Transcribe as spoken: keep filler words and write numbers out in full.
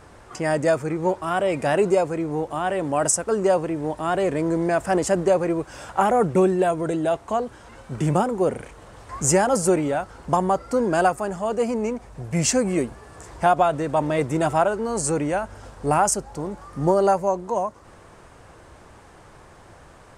ठिया दिया फिर वो आ रहे, गाड़ी दिया फिर वो आ रहे, मोटरसाइकिल दिया फिर वो आ रहे, रिंग में फैनिशत दिया फिर वो आ रहा डोल्ला बुडल्ला कल डिमांड कर जियानो जरिया बाम्मातुन मेलाफाइन हो दे हिन्निन बिशगियोई ह्या बादे बाम्माय दिना फारनो जरिया लासतुन मेलाफगो